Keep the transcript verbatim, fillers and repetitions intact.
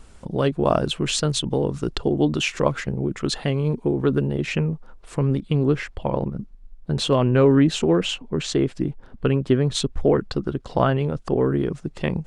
Likewise were sensible of the total destruction which was hanging over the nation from the English Parliament, and saw no resource or safety but in giving support to the declining authority of the king.